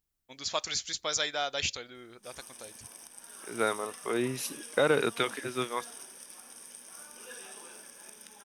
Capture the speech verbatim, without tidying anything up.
um dos fatores principais aí da, da história do, do Attack on Titan. Pois é, mano, foi... Cara, eu tenho que resolver uma...